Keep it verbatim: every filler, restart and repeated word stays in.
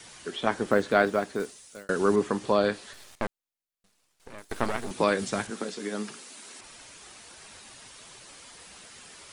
or sacrifice guys back to, or remove from play. They have to come back and play and sacrifice again.